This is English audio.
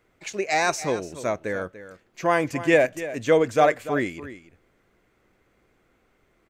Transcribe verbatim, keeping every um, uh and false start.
actually assholes out there trying to get Joe Exotic freed.